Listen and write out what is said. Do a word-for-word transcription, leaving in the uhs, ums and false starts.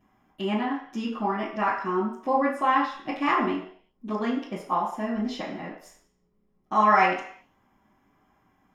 annadcornick.com forward slash academy. The link is also in the show notes. All right.